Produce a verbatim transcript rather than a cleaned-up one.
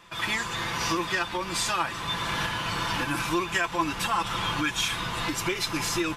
Up here, little gap on the side, and a little gap on the top, which is basically sealed